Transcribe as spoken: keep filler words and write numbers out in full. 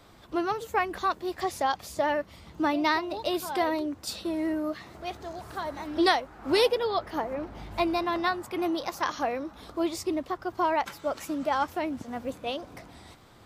My mum's friend can't pick us up, so my nan is home. going to... We have to walk home and meet... No, we're going to walk home, and then our nan's going to meet us at home. We're just going to pack up our Xbox and get our phones and everything.